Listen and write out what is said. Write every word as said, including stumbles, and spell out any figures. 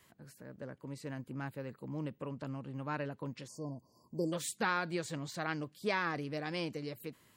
della Commissione Antimafia del Comune, pronta a non rinnovare la concessione dello stadio se non saranno chiari veramente gli effetti